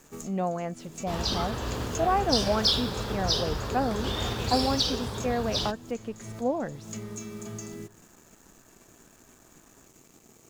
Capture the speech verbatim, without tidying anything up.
No, answered Santa Claus, but I don't want you to scare away crows. I want you to scare away Arctic explorers.